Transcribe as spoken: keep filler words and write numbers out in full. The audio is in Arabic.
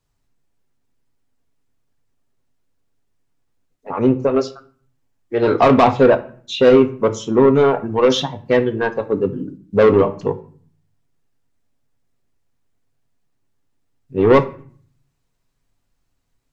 يعني انت مثلا من الاربع فرق شايف برشلونه المرشح الكامل انها تاخد دوري الابطال؟ ايوه.